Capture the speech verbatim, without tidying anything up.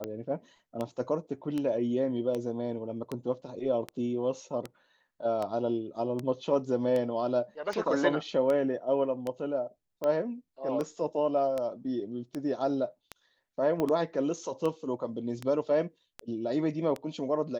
يعني فاهم. انا افتكرت كل ايامي بقى زمان، ولما كنت بفتح اي ار تي واسهر آه، على ال- على الماتشات زمان، وعلى يا باشا صوت عصام كلنا. الشوالي اول لما طلع، فاهم، كان اه. لسه طالع بي- بيبتدي يعلق، فاهم، والواحد كان لسه طفل، وكان بالنسبه له، فاهم، اللعيبه دي ما بتكونش مجرد